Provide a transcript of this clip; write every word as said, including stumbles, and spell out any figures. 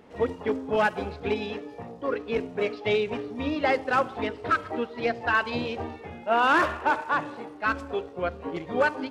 Put you vor dins Glied, durch ihr Brechsteh wie Smieleis drauf, wie's Kaktus erst da dit. Ah, ha, ha, she's Kaktus vor, ihr Jurt